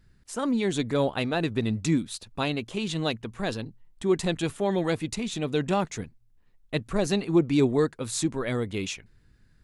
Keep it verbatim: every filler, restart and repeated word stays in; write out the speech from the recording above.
Some years ago, I might have been induced, by an occasion like the present, to attempt a formal refutation of their doctrine. At present, it would be a work of supererogation.